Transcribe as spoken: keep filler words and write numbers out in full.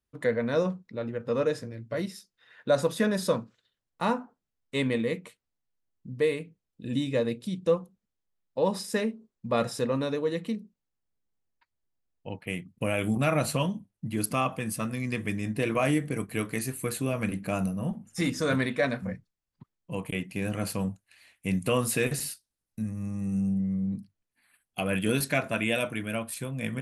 que ha ganado la Libertadores en el país. Las opciones son A, Emelec, B, Liga de Quito o C, Barcelona de Guayaquil. Ok, por alguna razón yo estaba pensando en Independiente del Valle, pero creo que ese fue Sudamericana, ¿no? Sí, Sudamericana fue. Ok, tienes razón. Entonces, mm, a ver, yo descartaría la primera opción,